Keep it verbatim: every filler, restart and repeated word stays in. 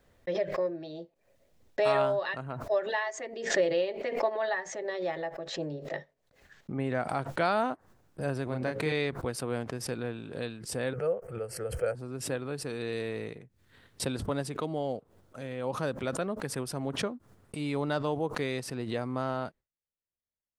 ayer comí, pero Ah, a lo ajá. mejor la hacen diferente, ¿cómo la hacen allá la cochinita? Mira, acá te das de cuenta que, pues obviamente es el, el- el cerdo, los, los pedazos de cerdo y se, se les pone así como eh, hoja de plátano que se usa mucho y un adobo que se le llama